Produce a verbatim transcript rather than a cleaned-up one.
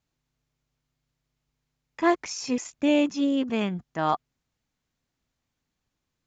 各種ステージイベント